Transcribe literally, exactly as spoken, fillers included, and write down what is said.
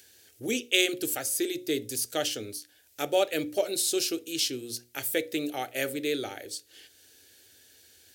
We aim to facilitate discussions about important social issues affecting our everyday lives.